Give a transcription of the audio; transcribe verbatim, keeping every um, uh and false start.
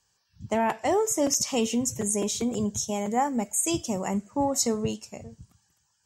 There are also stations for Zation in Canada, Mexico, and Puerto Rico.